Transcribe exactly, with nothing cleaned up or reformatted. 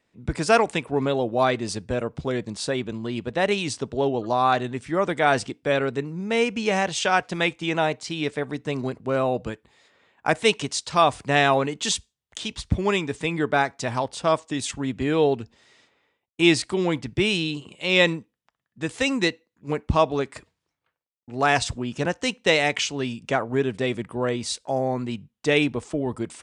because I don't think Romello White is a better player than Saben Lee, but that eased the blow a lot. And if your other guys get better, then maybe you had a shot to make the N I T if everything went well. But I think it's tough now, and it just keeps pointing the finger back to how tough this rebuild is going to be. And the thing that went public last week, and I think they actually got rid of David Grace on the day before Good